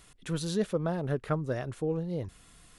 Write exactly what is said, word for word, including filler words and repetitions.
It was as if a man had come there and fallen in.